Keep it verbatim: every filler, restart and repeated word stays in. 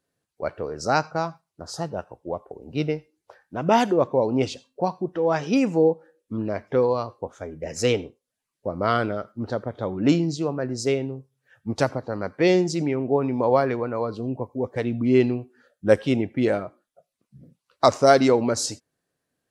watoe zaka na sadaka kuwapa wengine, na bado akawaonyesha kwa kutoa hivyo mnatoa kwa faida zenu, kwa maana mtapata ulinzi wa mali zenu, mtapata mapenzi miongoni mwa wale wanawazunguka kuwa karibu yenu, lakini pia athari ya umasikini